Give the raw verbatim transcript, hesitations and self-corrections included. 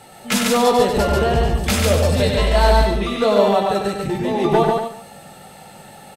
Y no te pondré en un filo, se me da tu hilo antes de escribir mi voz.